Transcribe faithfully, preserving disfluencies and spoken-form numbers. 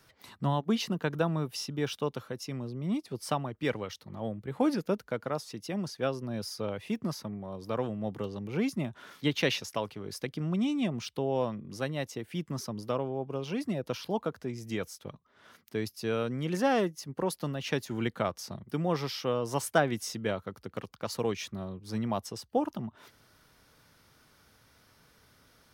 Но обычно, когда мы в себе что-то хотим изменить, вот самое первое, что на ум приходит, это как раз все темы, связанные с фитнесом, здоровым образом жизни. Я чаще сталкиваюсь с таким мнением, что занятие фитнесом, здоровый образ жизни, это шло как-то из детства. То есть нельзя этим просто начать увлекаться. Ты можешь заставить себя как-то краткосрочно заниматься спортом,